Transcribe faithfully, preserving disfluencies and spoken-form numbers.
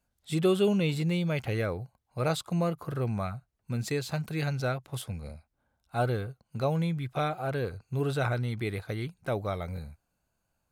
जिद'जौ नैजिनै मायथाइयाव, राजकुमार खुर्रमआ मोनसे सान्थ्रि हानजा फसङो आरो गावनि बिफा आरो नूरजाहाननि बेरेखायै दावगा लाङो।